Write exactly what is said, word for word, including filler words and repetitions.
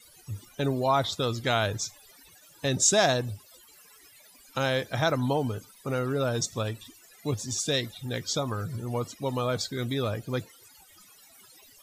and watched those guys and said, I, I had a moment when I realized, like, what's at stake next summer and what's what my life's going to be like. Like,